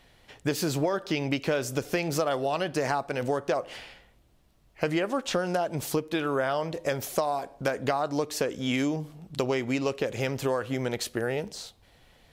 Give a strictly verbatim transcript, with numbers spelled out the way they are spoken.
This is working because the things that I wanted to happen have worked out. Have you ever turned that and flipped it around and thought that God looks at you the way we look at him through our human experience?